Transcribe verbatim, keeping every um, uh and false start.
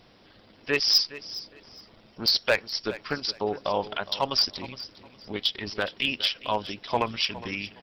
This, this, this respects the principle of atomicity, which is that each of the columns should be